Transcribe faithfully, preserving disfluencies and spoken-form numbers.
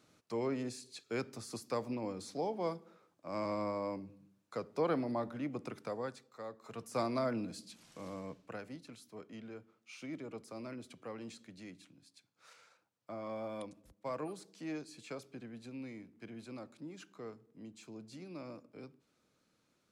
То есть это составное слово, которое мы могли бы трактовать как рациональность правительства или шире рациональность управленческой деятельности. По-русски сейчас переведены, переведена книжка Митчелла Дина